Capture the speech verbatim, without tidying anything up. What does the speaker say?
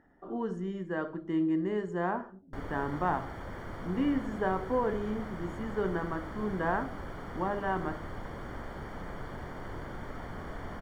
uzi za kutengeneza vitambaa. Ndizi za pori zisizo na matunda wala mat